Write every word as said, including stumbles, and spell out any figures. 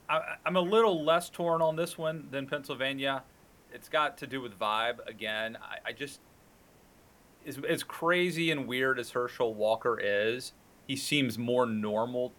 I, I'm a little less torn on this one than Pennsylvania. It's got to do with vibe again. I, I just, as, as crazy and weird as Herschel Walker is, he seems more normal